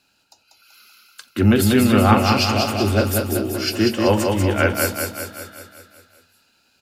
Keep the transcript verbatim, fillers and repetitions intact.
Gemäß dem iranischen Strafgesetzbuch steht auf die als